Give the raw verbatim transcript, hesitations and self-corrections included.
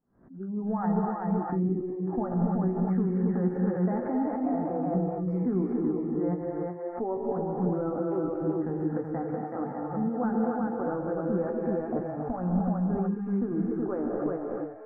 V one to be zero point three two meters per second, and V two is four point zero eight meters per second. So V one, V one put over here, it's zero point three two squared.